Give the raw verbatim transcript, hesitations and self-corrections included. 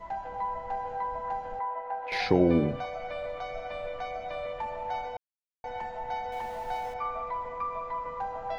Show.